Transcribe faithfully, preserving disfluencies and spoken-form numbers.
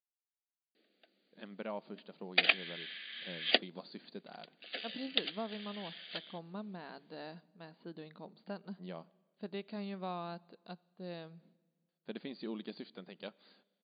En bra första fråga är väl eh, vad syftet är. Ja, precis. Vad vill man åstadkomma med, med sidoinkomsten? Ja. För det kan ju vara att... att eh... För det finns ju olika syften, tänker jag.